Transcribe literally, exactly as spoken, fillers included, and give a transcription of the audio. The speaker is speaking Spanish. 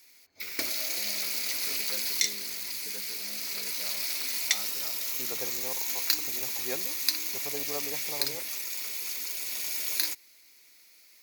Eh, penso que, que penso que me había quedado atrás. ¿Y lo terminó, lo terminó escupiendo? ¿Después de que tú le aplicaste la maniobra?